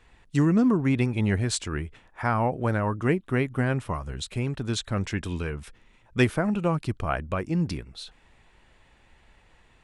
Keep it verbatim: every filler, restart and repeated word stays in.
You remember reading in your history how, when our great-great-grandfathers came to this country to live, they found it occupied by Indians.